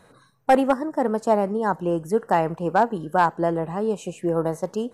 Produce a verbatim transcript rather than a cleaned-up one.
परिवहन कर्मचाऱ्यांनी आपली एकजूट कायम ठेवावी व आपला लढा यशस्वी होण्यासाठी